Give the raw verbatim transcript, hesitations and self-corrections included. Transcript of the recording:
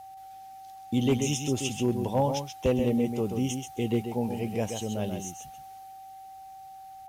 Il existe aussi d'autres branches telles les méthodistes et les congrégationalistes.